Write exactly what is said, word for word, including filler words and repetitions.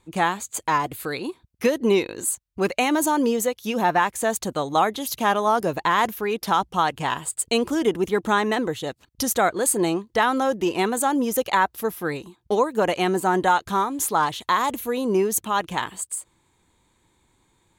Podcasts ad-free? Good news! With Amazon Music, you have access to the largest catalog of ad-free top podcasts included with your Prime membership. To start listening, download the Amazon Music app for free or go to amazon.com slash ad-free news podcasts.